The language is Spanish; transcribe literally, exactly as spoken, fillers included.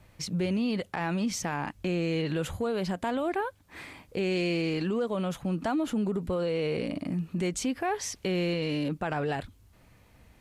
venir a misa eh, los jueves a tal hora. Eh, luego nos juntamos un grupo de, de chicas eh, para hablar.